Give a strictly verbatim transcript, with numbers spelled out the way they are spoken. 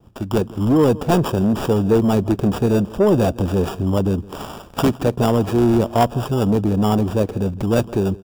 to get your attention, so they might be considered for that position, whether Chief Technology Officer or maybe a non-executive director.